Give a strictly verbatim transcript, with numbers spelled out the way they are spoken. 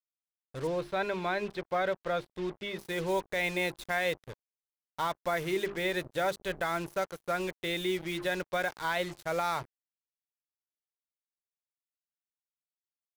रोशन मञ्च पर प्रस्तुति सेहो कयने छथि आ पहिल बेर 'जस्ट डांस'क सङ्ग टेलीविजन पर आयल छलाह।